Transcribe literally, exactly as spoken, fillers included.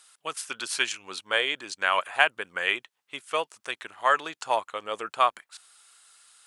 Once the decision was made, as now it had been made, he felt that they could hardly talk on other topics.